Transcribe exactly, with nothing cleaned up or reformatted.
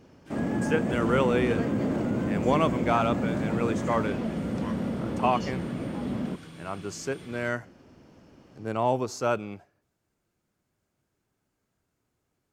Sitting there really, and, and one of them got up and, and really started uh, talking, and I'm just sitting there, and then all of a sudden,